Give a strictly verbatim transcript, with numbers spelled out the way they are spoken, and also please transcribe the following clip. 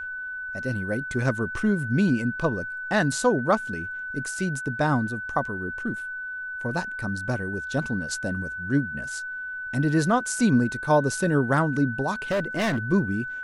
At any rate, to have reproved me in public, and so roughly, exceeds the bounds of proper reproof, for that comes better with gentleness than with rudeness. And it is not seemly to call the sinner roundly blockhead and booby,